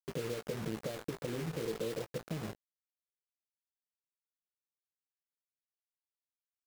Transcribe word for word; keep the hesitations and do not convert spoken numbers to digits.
podría complicar su salud y sobre todo otras personas.